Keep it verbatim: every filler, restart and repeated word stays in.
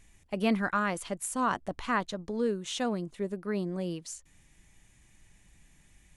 Again her eyes had sought the patch of blue showing through the green leaves.